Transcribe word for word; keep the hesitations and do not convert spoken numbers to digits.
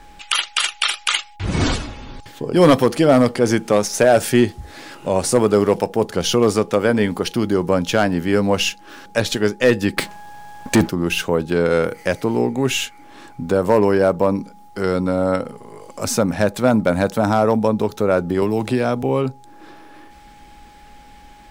Jó napot kívánok, ez itt a Selfie, a Szabad Európa podcast sorozata. Vendégünk a stúdióban Csányi Vilmos. Ez csak az egyik titulus, hogy etológus, de valójában ön azt hiszem hetvenben, hetvenháromban doktorált biológiából,